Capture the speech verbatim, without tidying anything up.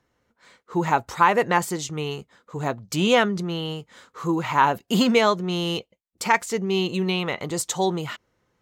who have private messaged me, who have D M'd me, who have emailed me, texted me, you name it, and just told me